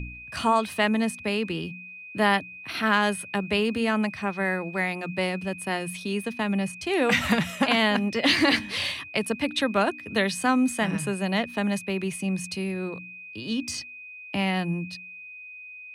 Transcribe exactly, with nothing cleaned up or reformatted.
called Feminist Baby that has a baby on the cover wearing a bib that says he's a feminist too. And it's a picture book. There's some sentences in it. Feminist Baby seems to eat and